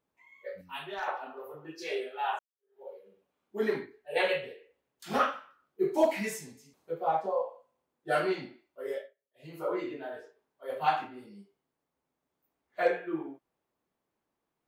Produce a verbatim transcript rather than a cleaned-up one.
Adia and Robert the chair last. William, I am dead. Ha! The folk listening to the part of Yamin or him for waiting at or your party baby. Hello.